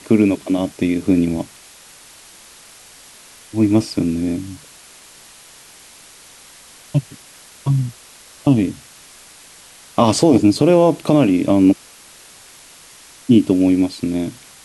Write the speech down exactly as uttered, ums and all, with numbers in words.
くるのかなっていうふうには思いますよね。はい。あはい。あ、そうですね。それはかなり、あの、いいと思いますね。